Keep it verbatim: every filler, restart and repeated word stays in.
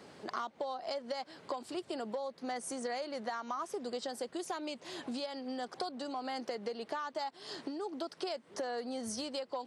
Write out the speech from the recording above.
apo edhe konflikti në botë mes Izraelit dhe Hamasit, duke qenë se ky samit vjen në këto dy momente delikate, nuk do të ketë një zgjidhje konkrete